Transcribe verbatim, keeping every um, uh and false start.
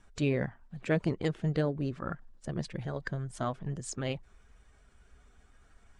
Dear, a drunken infidel weaver, said Mister Hill to himself in dismay.